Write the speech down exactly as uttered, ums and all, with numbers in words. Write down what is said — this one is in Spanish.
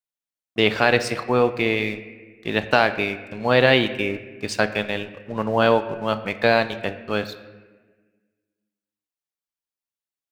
de dejar ese juego que, que ya está, que, que muera y que, que saquen el, uno nuevo con nuevas mecánicas y todo eso.